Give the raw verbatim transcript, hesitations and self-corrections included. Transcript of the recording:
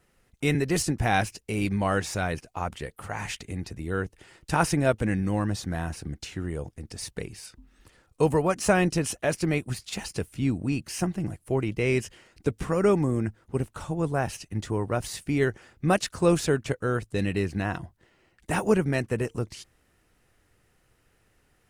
In the distant past, a Mars-sized object crashed into the Earth, tossing up an enormous mass of material into space. Over what scientists estimate was just a few weeks, something like forty days, the proto-moon would have coalesced into a rough sphere much closer to Earth than it is now. That would have meant that it looked